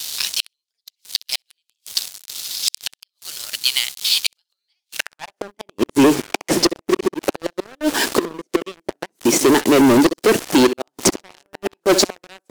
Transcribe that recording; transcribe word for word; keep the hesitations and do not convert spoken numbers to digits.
con ordine. Ex giocatrice di pallavolo con un'esperienza vastissima nel mondo sportivo. Ciao Enrico, ciao, grazie